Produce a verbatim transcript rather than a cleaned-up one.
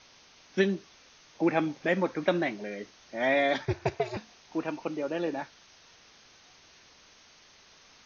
ซึ่งกูทำได้หมดทุกตำแหน่งเลยเออกูทำคนเดียวได้เลยนะ